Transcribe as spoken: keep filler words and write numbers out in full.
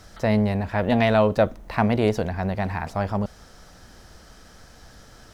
ใจเย็นๆนะครับยังไงเราจะทำให้ดีที่สุดนะครับในการหาสร้อยข้อมือ